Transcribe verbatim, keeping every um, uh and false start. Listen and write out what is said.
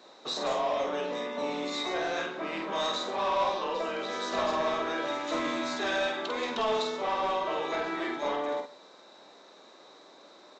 Star in the east and we must follow. There's a star in the east and we must follow if we want to.